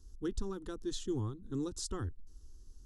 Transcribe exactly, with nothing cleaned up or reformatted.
Wait till I've got this shoe on and let's start.